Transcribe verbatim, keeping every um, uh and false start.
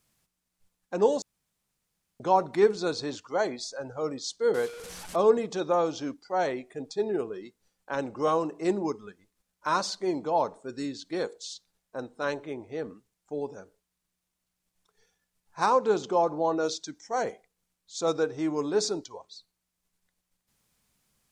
And also, God gives us His grace and Holy Spirit only to those who pray continually and groan inwardly, asking God for these gifts and thanking Him for them. How does God want us to pray so that He will listen to us?